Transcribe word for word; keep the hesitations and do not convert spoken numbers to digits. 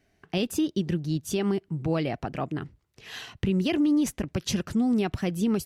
Эти и другие темы более подробно. Премьер-министр подчеркнул необходимость